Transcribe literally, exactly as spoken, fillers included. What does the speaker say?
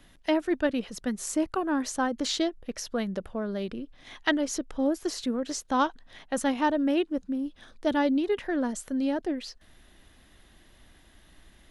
"Everybody has been sick on our side the ship," explained the poor lady, "and I suppose the stewardess thought, as I had a maid with me, that I needed her less than the others."